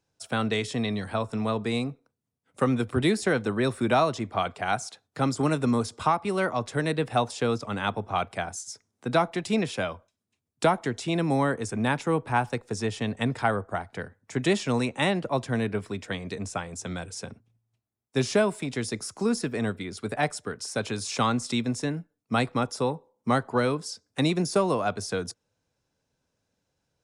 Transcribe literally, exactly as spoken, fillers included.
foundation in your health and well-being? From the producer of the Real Foodology podcast comes one of the most popular alternative health shows on Apple Podcasts, The Doctor Tina Show. Doctor Tina Moore is a naturopathic physician and chiropractor, traditionally and alternatively trained in science and medicine. The show features exclusive interviews with experts such as Sean Stevenson, Mike Mutzel, Mark Groves, and even solo episodes